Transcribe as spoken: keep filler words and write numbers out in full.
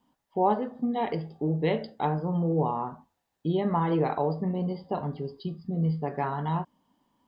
Vorsitzender ist Obed Asamoah, ehemaliger Außenminister und Justizminister Ghanas.